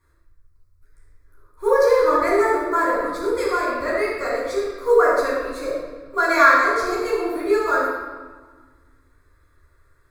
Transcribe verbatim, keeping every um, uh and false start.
હું જે હોટલના રૂમમાં રહું છું તેમાં ઇન્ટરનેટ કનેક્શન ખૂબ જ ઝડપી છે. મને આનંદ છે કે હું વિડીયો કોલ